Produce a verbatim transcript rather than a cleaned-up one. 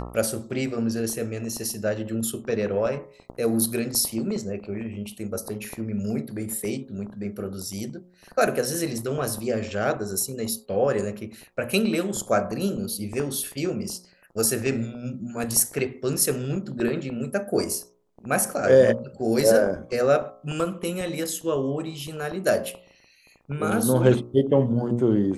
para suprir, vamos dizer assim, a minha necessidade de um super-herói, é os grandes filmes, né? Que hoje a gente tem bastante filme muito bem feito, muito bem produzido. Claro que às vezes eles dão umas viajadas assim na história, né? Que para quem lê os quadrinhos e vê os filmes, você vê mu- uma discrepância muito grande em muita coisa. Mas claro, É, muita coisa é, ela mantém ali a sua originalidade. eles Mas não hoje respeitam muito isso.